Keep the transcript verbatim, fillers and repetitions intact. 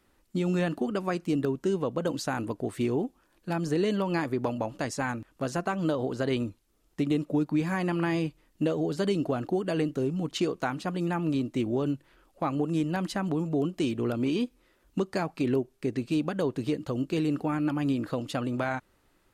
Nhiều người Hàn Quốc đã vay tiền đầu tư vào bất động sản và cổ phiếu, làm dấy lên lo ngại về bong bóng tài sản và gia tăng nợ hộ gia đình. Tính đến cuối quý hai năm nay, nợ hộ gia đình của Hàn Quốc đã lên tới một triệu tám trăm lẻ năm nghìn tỷ won, khoảng một nghìn năm trăm bốn mươi tư tỷ đô la Mỹ, mức cao kỷ lục kể từ khi bắt đầu thực hiện thống kê liên quan năm hai nghìn không trăm lẻ ba.